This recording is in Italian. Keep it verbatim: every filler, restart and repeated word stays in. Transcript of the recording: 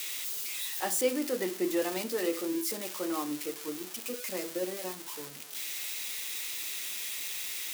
A seguito del peggioramento delle condizioni economiche e politiche crebbero i rancori.